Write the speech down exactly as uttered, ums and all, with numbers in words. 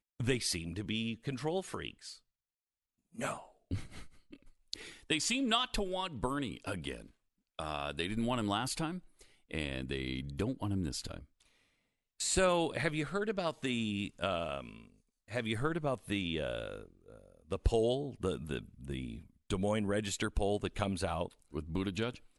They seem to be control freaks. No. They seem not to want Bernie again. Uh, they didn't want him last time, and they don't want him this time. So, have you heard about the? Um, have you heard about the uh, uh, the poll, the the the Des Moines Register poll that comes out with Buttigieg?